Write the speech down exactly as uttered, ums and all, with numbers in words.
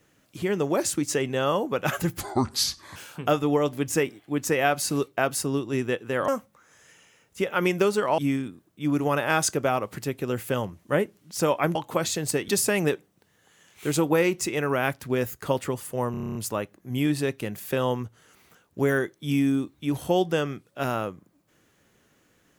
Here in the West, we'd say no, but other parts of the world would say would say absolutely, absolutely that there are. Yeah, I mean, those are all you you would want to ask about a particular film, right? So I'm all questions that just saying that there's a way to interact with cultural forms like music and film, where you you hold them uh,